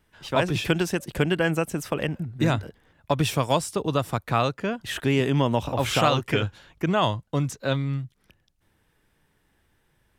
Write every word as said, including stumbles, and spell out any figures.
Ich weiß, ich, ich, könnte es jetzt, ich könnte deinen Satz jetzt vollenden. Ja, ob ich verroste oder verkalke. Ich stehe immer noch auf, auf Schalke. Schalke. Genau. Und ähm,